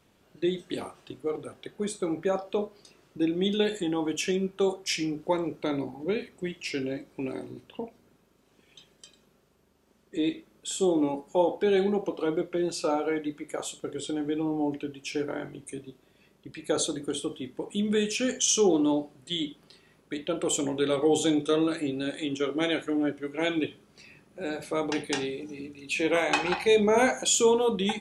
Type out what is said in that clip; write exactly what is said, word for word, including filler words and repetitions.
dei piatti. Guardate, questo è un piatto del millenovecentocinquantanove, qui ce n'è un altro, e sono opere, uno potrebbe pensare di Picasso perché se ne vedono molte di ceramiche di, di Picasso di questo tipo, invece sono di, beh, tanto sono della Rosenthal in, in Germania, che è una delle più grandi eh, fabbriche di, di, di ceramiche, ma sono di